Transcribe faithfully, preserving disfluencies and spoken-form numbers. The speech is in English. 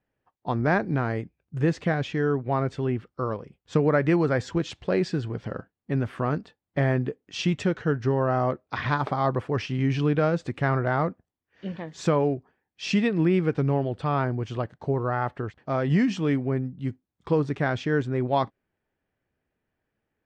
On that night, this cashier wanted to leave early. So what I did was I switched places with her in the front, and she took her drawer out a half hour before she usually does to count it out. Okay. So she didn't leave at the normal time, which is like a quarter after. Uh, usually when you close the cashiers and they walk